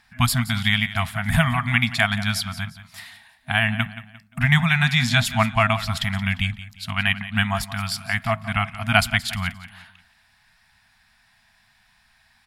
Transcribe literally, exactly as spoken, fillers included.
percent is really tough, and there are a lot many challenges with it. And renewable energy is just one part of sustainability. So when I did my master's, I thought there are other aspects to it.